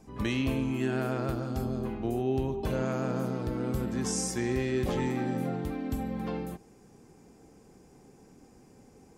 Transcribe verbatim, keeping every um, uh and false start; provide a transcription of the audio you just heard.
Minha boca de sede